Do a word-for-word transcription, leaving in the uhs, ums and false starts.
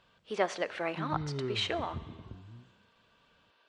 He does look very hot, to be sure.